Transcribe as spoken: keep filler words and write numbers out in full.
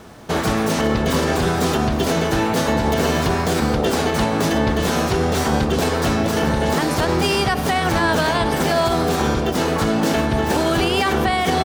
Ens van dir de fer una versió, volíem fer-ho